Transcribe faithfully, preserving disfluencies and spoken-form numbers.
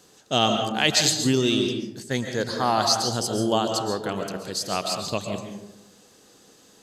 Um, I just really think that Haas still has a lot to work on with their pit stops. I'm talking